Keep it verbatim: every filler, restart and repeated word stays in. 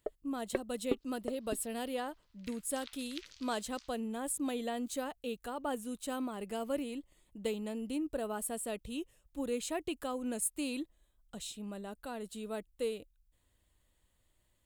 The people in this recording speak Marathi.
माझ्या बजेटमध्ये बसणाऱ्या दुचाकी माझ्या पन्नास मैलांच्या एका बाजूच्या मार्गावरील दैनंदिन प्रवासासाठी पुरेशा टिकाऊ नसतील अशी मला काळजी वाटते.